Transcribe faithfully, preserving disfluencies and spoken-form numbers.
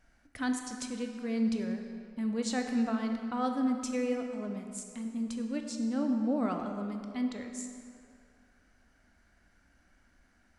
constituted grandeur, in which are combined all the material elements and into which no moral element enters.